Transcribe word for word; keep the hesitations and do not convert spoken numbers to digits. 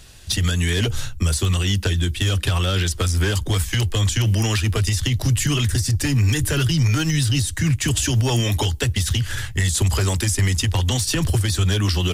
manuel, maçonnerie, taille de pierre, carrelage, espace vert, coiffure, peinture, boulangerie, pâtisserie, couture, électricité, métallerie, menuiserie, sculpture sur bois ou encore tapisserie. Et ils sont présentés ces métiers par d'anciens professionnels au jour de